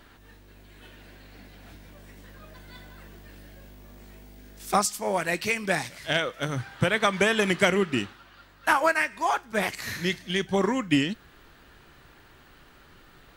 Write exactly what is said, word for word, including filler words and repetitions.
Fast forward, I came back. Uh, uh, pereka mbele nikarudi. Now when I got back, niliporudi,